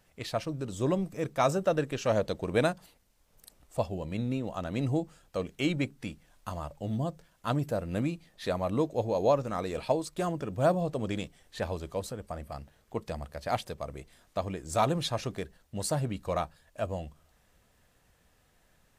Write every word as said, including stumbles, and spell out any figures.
এই শাসকদের জুলুম এর কাজে তাদেরকে সহায়তা করবে না, ফাহুয়া মিন্নি ও আনা মিনহু, তাহলে এই ব্যক্তি আমার উম্মত, আমি তার নবী, সে আমার লোক, ওহুয়া ওয়ারিদুন আলাইহিল হাউজ, কিয়ামতের ভয়াবহতম দিনে সে হাউজে কাউসারে পানি পান করতে আমার কাছে আসতে পারবে। তাহলে জালেম শাসকের মুসাহিবি করা এবং